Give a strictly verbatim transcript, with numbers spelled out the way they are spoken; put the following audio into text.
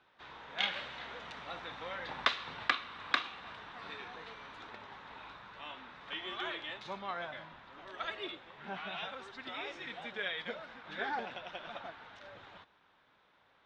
Yes, that's important. Um, are you going to do it again? One more round. Okay. Alrighty. That was pretty easy today. Yeah.